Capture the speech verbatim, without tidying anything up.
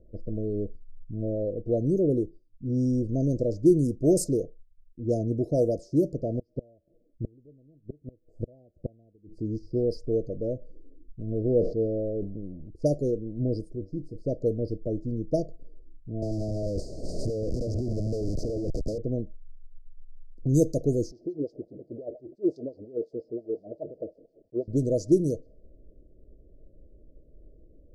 потому что мы планировали, и в момент рождения, и после я не бухал вообще, потому что в любой момент вдруг может враг понадобится, еще что-то, да, вот, всякое может случиться, всякое может пойти не так с рождением нового человека, поэтому нет такого ощущения, что тебя, тебя отпустилось, и можно делать все, что угодно. А как это? Вот день рождения